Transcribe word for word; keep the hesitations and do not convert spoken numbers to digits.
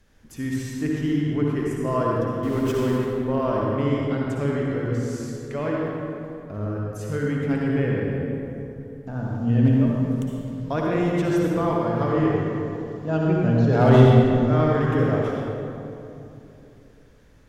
To Sticky Wickets Live, you are joined by me and Toby over Skype. Uh, Toby, can you hear me? Ah, can you hear me now? I can hear you just about, mate. How are you? Yeah, I'm good, thanks. Yeah, how are you? I'm really good, actually.